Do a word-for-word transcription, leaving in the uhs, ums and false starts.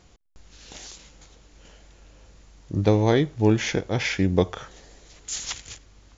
давай больше ошибок